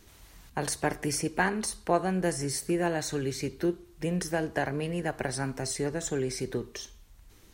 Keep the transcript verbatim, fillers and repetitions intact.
Els participants poden desistir de la sol·licitud dins del termini de presentació de sol·licituds.